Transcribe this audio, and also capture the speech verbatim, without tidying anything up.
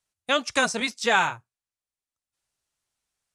É um descansa, viste já!